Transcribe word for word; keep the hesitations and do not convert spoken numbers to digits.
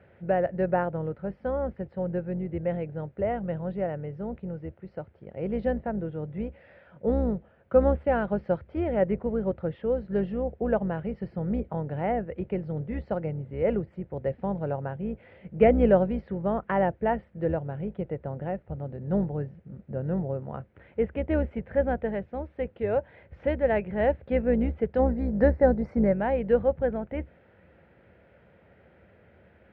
de barres dans l'autre sens. Elles sont devenues des mères exemplaires, mais rangées à la maison, qui n'osaient plus sortir. Et les jeunes femmes d'aujourd'hui ont commencé à ressortir et à découvrir autre chose le jour où leurs maris se sont mis en grève et qu'elles ont dû s'organiser elles aussi pour défendre leur mari, gagner leur vie souvent à la place de leur mari qui était en grève pendant de nombreux, de nombreux mois. Et ce qui était aussi très intéressant, c'est que c'est de la grève qui est venue cette envie de faire du cinéma et de représenter